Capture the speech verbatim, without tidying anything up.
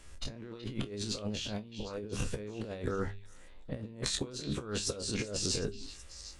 Tenderly he gazes on the shining light of the fatal dagger, and in exquisite verse thus addresses it.